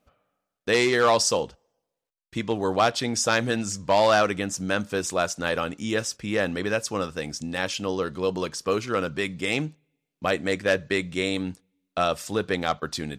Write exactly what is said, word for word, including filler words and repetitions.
They are all sold. People were watching Simons ball out against Memphis last night on E S P N. Maybe that's one of the things. National or global exposure on a big game might make that big game uh, flipping opportunity.